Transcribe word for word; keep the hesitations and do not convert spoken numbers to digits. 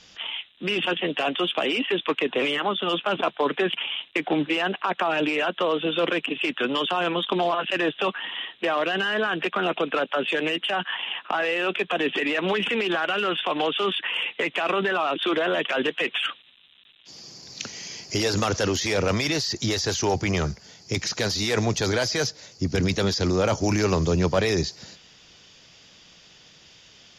visas en tantos países, porque teníamos unos pasaportes que cumplían a cabalidad todos esos requisitos. No sabemos cómo va a ser esto de ahora en adelante con la contratación hecha a dedo, que parecería muy similar a los famosos eh, carros de la basura del alcalde Petro. Ella es Marta Lucía Ramírez y esa es su opinión. Ex canciller, muchas gracias y permítame saludar a Julio Londoño Paredes.